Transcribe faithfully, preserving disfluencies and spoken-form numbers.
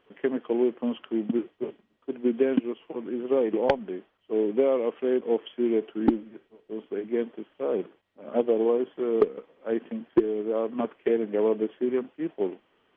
chemical weapons could be, could be dangerous for Israel only. So they are afraid of Syria to use these weapons against Israel. Uh, otherwise, uh, I think uh, they are not caring about the Syrian people.